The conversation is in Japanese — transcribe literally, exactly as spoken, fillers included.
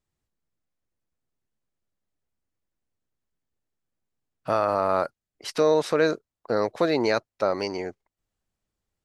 ああ、人それ、あの個人に合ったメニュー